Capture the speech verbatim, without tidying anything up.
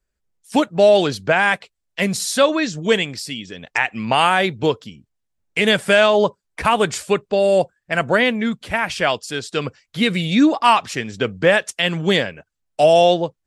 Football is back, and so is winning season at MyBookie. N F L, college football, and a brand new cash-out system give you options to bet and win all